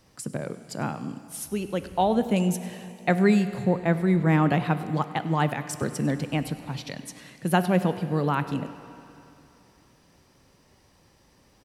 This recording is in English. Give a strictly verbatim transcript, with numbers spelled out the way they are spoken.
talks about um, sleep, like all the things. Every cor- every round, I have li- live experts in there to answer questions, because that's what I felt people were lacking.